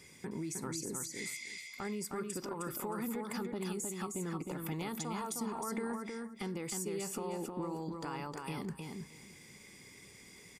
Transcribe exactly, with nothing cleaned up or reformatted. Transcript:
resources. Arnie's worked with over four hundred companies, helping them get their financial house in order and their C F O role dialed in.